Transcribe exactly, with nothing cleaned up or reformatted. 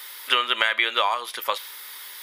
இது வந்து மேபி வந்து ஆகஸ்ட் ஃபர்ஸ்ட்